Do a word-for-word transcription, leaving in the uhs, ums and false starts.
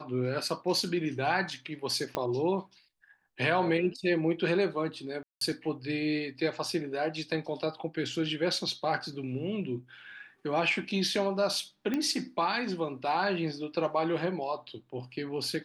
essa possibilidade que você falou realmente é muito relevante, né? Você poder ter a facilidade de estar em contato com pessoas de diversas partes do mundo, eu acho que isso é uma das principais vantagens do trabalho remoto, porque você